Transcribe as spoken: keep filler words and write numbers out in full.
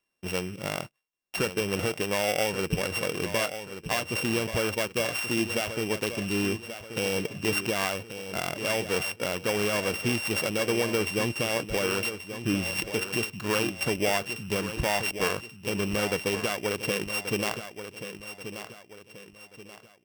and uh, tripping and hooking all, all over the place lately. But I like to see young players like that see exactly what they can do. And this guy, uh, Elvis, uh, goalie Elvis, he's just another one of those young talent players who's it's just great to watch them prosper and to know that they've got what it takes to not